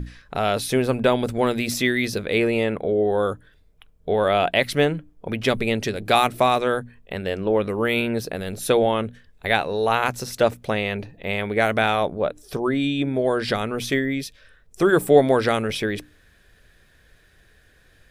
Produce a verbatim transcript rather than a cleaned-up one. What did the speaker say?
Uh, as soon as I'm done with one of these series of Alien or or uh, X-Men, I'll be jumping into The Godfather and then Lord of the Rings and then so on. I got lots of stuff planned, and we got about, what, three more genre series? Three or four more genre series